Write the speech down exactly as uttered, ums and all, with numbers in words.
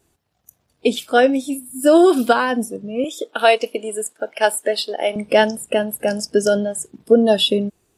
Ich freue mich so wahnsinnig, heute für dieses Podcast-Special einen ganz, ganz, ganz besonders wunderschönen